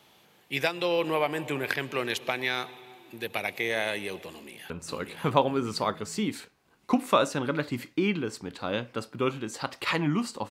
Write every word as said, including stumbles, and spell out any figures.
Y dando nuevamente un ejemplo en España de para qué hay autonomía. Warum ist es so aggressiv? Kupfer ist ja ein relativ edles Metall. Das bedeutet, es hat keine Lust auf